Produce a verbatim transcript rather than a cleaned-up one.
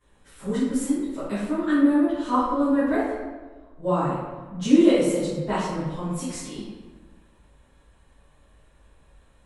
forty percent for Ephraim, I murmured, half below my breath. Why, Judah is said to batten upon sixty.